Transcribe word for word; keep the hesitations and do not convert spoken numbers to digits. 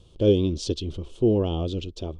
going and sitting for four hours at a